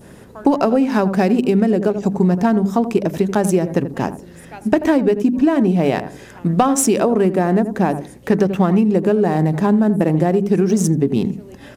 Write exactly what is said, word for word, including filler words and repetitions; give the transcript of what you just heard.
بۆ ئەوەی هاوکاری ئێمە لەگەڵ حکوومەتان و خەڵکی ئەفریقا زیاتر بکات. بە تایبەتی پلانی هەیە باسی ئەو ڕێگانە بکات کە دەتوانین لەگەڵ لایەنەکانمان بەرەنگاری تەروریزم ببین.